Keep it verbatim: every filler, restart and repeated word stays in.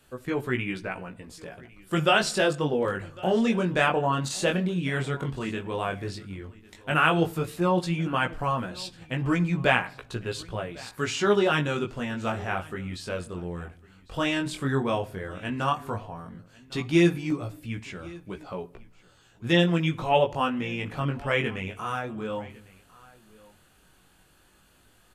Feel free to use that one instead. For thus says the Lord, only when Babylon's seventy years are completed will I visit you, and I will fulfill to you my promise and bring you back to this place. For surely I know the plans I have for you, says the Lord, plans for your welfare and not for harm, to give you a future with hope. Then when you call upon me and come and pray to me, I will